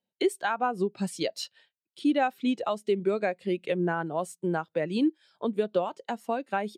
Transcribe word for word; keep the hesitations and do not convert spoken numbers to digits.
Ist aber so passiert. Kida flieht aus dem Bürgerkrieg im Nahen Osten nach Berlin und wird dort erfolgreich